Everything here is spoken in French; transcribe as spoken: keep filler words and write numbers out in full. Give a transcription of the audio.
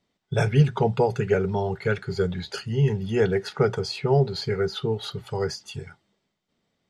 La ville comporte également quelques industries liées à l'exploitation de ses ressources forestières.